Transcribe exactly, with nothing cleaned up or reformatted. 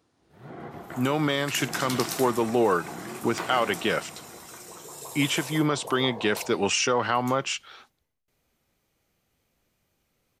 No man should come before the Lord without a gift. Each of you must bring a gift that will show how much